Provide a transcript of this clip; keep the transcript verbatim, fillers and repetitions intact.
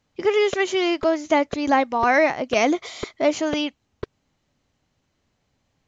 You could just actually go to that three line bar again. Actually,